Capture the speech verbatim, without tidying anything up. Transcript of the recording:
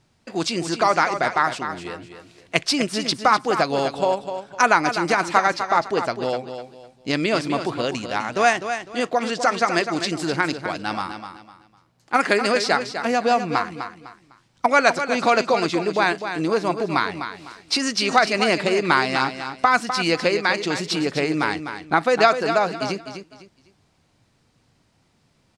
每股净值高达一百八十五元，哎，净值一百八十五块，啊，人啊金价差个一百八十五，也没有什么不合理的啊，对不对？因为光是账上每股净值，看你管了嘛。啊，那可能你会想，哎，要不要买？啊，我六十几块的供的时候，你不然你为什么不买？七十几块钱你也可以买呀、啊，八十几也可以买，九十几也可以买，那非得要等到已经已经。